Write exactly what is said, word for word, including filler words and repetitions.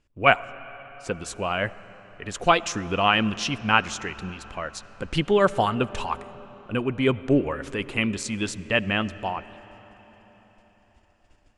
"Well," said the squire, "it is quite true that I am the chief magistrate in these parts, but people are fond of talking, and it would be a bore if they came to see this dead man's body."